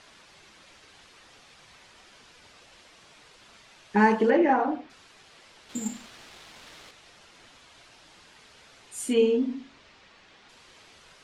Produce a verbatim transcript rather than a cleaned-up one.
Ah, que legal. Sim.